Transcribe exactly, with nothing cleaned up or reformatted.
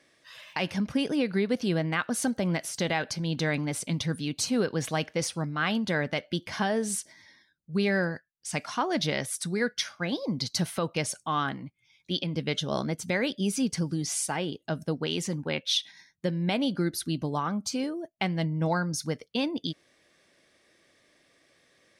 I completely agree with you. And that was something that stood out to me during this interview too. It was like this reminder that because we're psychologists, we're trained to focus on the individual. And it's very easy to lose sight of the ways in which the many groups we belong to and the norms within each